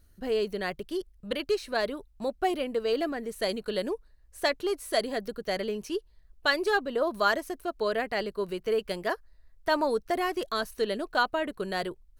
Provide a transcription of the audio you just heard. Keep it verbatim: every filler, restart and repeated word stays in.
డెబ్బైఐదు నాటికి, బ్రిటిష్ వారు ముప్పై రెండు వేల మంది సైనికులను సట్లెజ్ సరిహద్దుకు తరలించి, పంజాబులో వారసత్వ పోరాటాలకు వ్యతిరేకంగా తమ ఉత్తరాది ఆస్తులను కాపాడుకున్నారు.